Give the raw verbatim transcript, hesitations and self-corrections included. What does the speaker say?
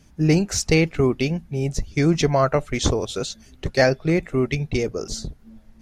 Link state routing needs huge amount of resources to calculate routing tables.